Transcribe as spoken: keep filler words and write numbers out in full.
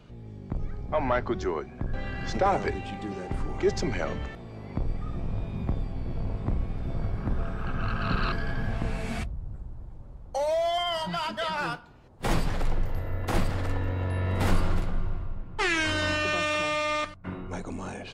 I'm Michael Jordan. Stop it. What did you do that for? Get some help. Oh my God! Michael Myers.